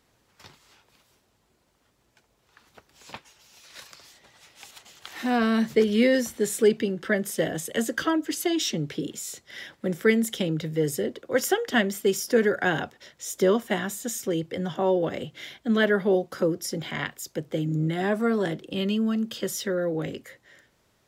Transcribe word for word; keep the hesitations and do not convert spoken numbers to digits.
Uh, they used the sleeping princess as a conversation piece when friends came to visit, or sometimes they stood her up, still fast asleep in the hallway, and let her hold coats and hats, but they never let anyone kiss her awake.